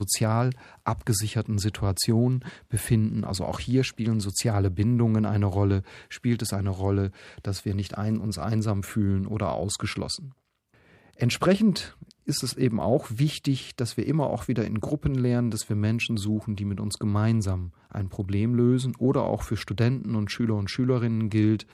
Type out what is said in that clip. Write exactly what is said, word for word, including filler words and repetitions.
sozial abgesicherten Situation befinden. Also auch hier spielen soziale Bindungen eine Rolle, spielt es eine Rolle, dass wir nicht ein, uns einsam fühlen oder ausgeschlossen. Entsprechend ist es eben auch wichtig, dass wir immer auch wieder in Gruppen lernen, dass wir Menschen suchen, die mit uns gemeinsam ein Problem lösen, oder auch für Studenten und Schüler und Schülerinnen gilt,